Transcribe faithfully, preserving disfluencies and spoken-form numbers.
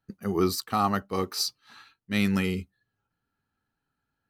It was comic books, mainly